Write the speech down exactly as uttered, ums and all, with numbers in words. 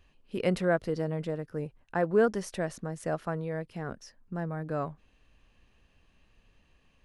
He interrupted energetically. I will distress myself on your account, my Margot.